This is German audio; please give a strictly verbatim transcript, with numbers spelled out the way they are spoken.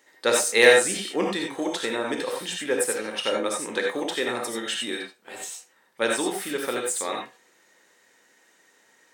dass er sich und den Co-Trainer mit auf den Spielerzettel hat schreiben lassen und der Co-Trainer hat sogar gespielt. Was? Weil so viele verletzt waren.